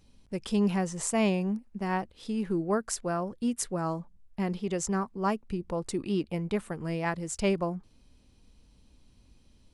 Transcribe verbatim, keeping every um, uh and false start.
The king has a saying that he who works well eats well, and he does not like people to eat indifferently at his table.